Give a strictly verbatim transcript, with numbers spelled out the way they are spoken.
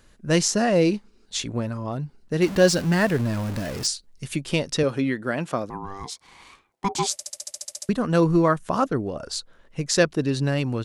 They say, she went on, that it doesn't matter nowadays if you can't tell who your grandfather was. But just... We don't know who our father was, except that his name was